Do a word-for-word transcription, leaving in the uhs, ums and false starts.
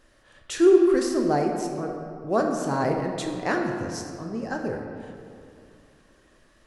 Two chrysolites on one side and two amethysts on the other.